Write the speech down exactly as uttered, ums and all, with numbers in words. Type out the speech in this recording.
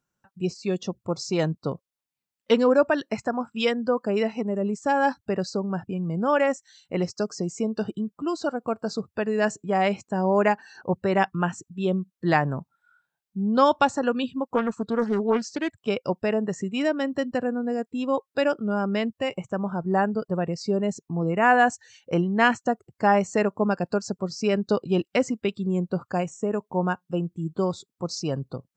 dieciocho por ciento. En Europa estamos viendo caídas generalizadas, pero son más bien menores. El Stoxx seiscientos incluso recorta sus pérdidas y a esta hora opera más bien plano. No pasa lo mismo con los futuros de Wall Street, que operan decididamente en terreno negativo, pero nuevamente estamos hablando de variaciones moderadas. El Nasdaq cae cero coma catorce por ciento y el ese y pe quinientos cae cero coma veintidós por ciento.